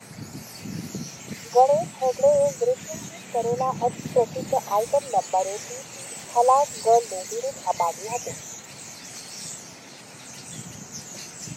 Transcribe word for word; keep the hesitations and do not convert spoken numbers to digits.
Ganesh હેગડેએ greeting કરેલા અતિપ્રસિદ્ધ item નંબરોથી ખલાસ ગર્લનું બિરુદ અપાવ્યું હતું.